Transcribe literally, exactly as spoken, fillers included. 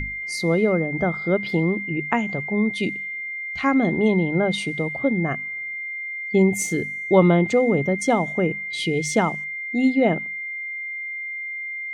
所有人的和平与爱的工具，他们面临了许多困难。因此，我们周围的教会、学校、医院